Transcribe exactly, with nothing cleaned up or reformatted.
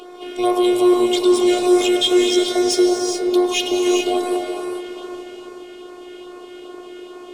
Nawoływałem do zmiany życia i zachęcał do uczczenia Boga.